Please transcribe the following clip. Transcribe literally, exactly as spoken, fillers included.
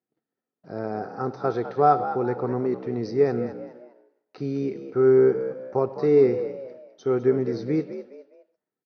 euh, une trajectoire pour l'économie tunisienne qui peut porter sur deux mille dix-huit